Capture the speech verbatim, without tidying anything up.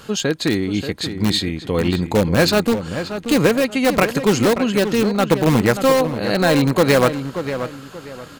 Έτσι, είχε ξυπνήσει το ελληνικό μέσα του και βέβαια και για πρακτικούς λόγους, γιατί να το πούμε γι' αυτό, ένα ελληνικό διαβατήριο